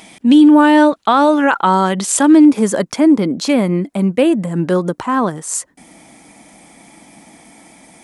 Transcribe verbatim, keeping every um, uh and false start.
Meanwhile, Al-Ra'ad summoned his attendant jinn and bade them build a palace.